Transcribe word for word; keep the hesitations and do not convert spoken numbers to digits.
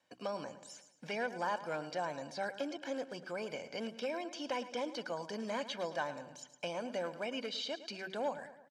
moments. Their lab-grown diamonds are independently graded and guaranteed identical to natural diamonds, and they're ready to ship to your door.